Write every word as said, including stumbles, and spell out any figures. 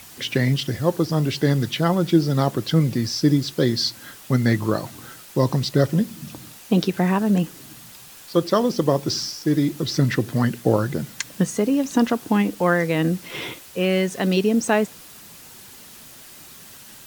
Exchange to help us understand the challenges and opportunities cities face when they grow. Welcome, Stephanie. Thank you for having me. So tell us about the city of Central Point, Oregon. The city of Central Point, Oregon is a medium-sized